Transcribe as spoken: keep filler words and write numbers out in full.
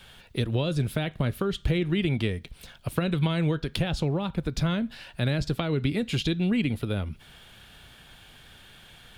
It was, in fact, my first paid reading gig. A friend of mine worked at Castle Rock at the time and asked if I would be interested in reading for them.